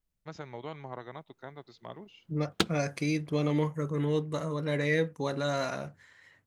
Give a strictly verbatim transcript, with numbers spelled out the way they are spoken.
مثلا موضوع المهرجانات والكلام ده بتسمعلوش؟ لا اكيد، ولا مهرجانات بقى ولا راب ولا